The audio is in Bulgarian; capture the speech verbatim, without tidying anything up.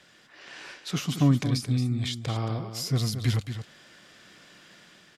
Всъщност много интересни неща се разбират